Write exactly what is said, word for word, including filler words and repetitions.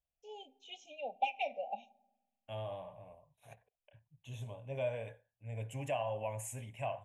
这剧情有 bug。啊啊，就是什么那个那个主角往死里跳，